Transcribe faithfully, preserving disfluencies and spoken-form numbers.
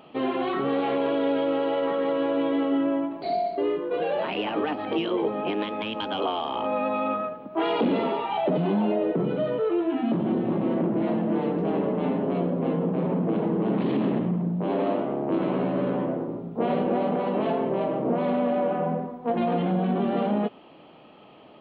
I arrest you in the name of the law.